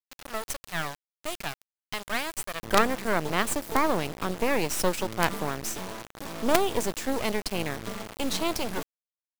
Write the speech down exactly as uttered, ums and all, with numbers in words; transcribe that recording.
promotes apparel, makeup, and brands that have garnered her a massive following on various social platforms. May is a true entertainer, enchanting her